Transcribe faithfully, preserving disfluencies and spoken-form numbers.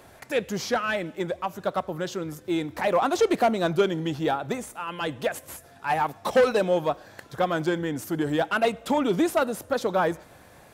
to shine in the Africa Cup of Nations in Cairo, and they should be coming and joining me here. These are my guests. I have called them over to come and join me in the studio here, and I told you these are the special guys